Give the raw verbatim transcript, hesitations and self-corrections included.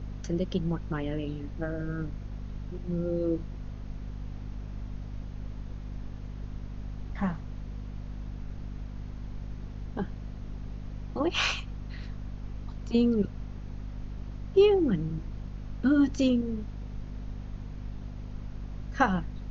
ฉันจะกินหมดไหมอะไรอย่างเงี้ยเออเออค่ะอ่ะโอ้ยจริงพี่เหมือนเออจริงค่ะ